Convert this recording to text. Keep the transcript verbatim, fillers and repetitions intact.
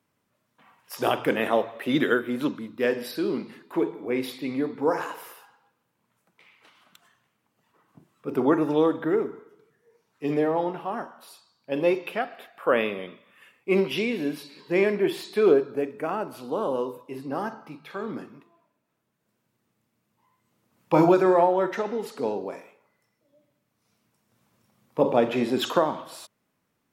It's not going to help Peter. He'll be dead soon. Quit wasting your breath. But the word of the Lord grew in their own hearts, and they kept praying. In Jesus, they understood that God's love is not determined by whether all our troubles go away, but by Jesus' cross.